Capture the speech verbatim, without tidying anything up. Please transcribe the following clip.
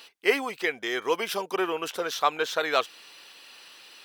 এই উইকেন্ডে রবি শঙ্করের অনুষ্ঠানের সামনের সারির